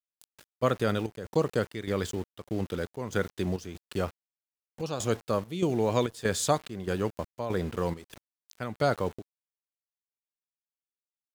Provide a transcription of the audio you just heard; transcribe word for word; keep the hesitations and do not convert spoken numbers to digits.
Vartiainen lukee korkeakirjallisuutta, kuuntelee konserttimusiikkia, osaa soittaa viulua, hallitsee sakin ja jopa palindromit. Hän on pääkaupunki